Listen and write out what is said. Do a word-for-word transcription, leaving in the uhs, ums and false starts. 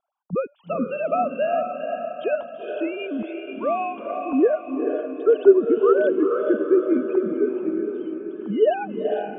But something about that just seems wrong. Yeah, especially with people acting like a thinking kid. Yeah, yeah.